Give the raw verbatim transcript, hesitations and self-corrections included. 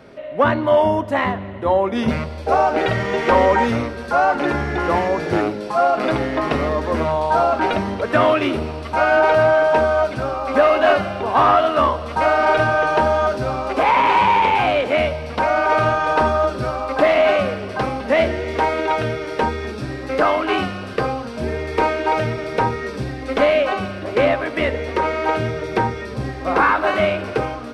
One more time, don't leave, don't leave, don't leave, don't leave, don't leave, don't leave, don't look all alone. Hey, hey, hey, hey, don't leave, hey, every bit of holiday.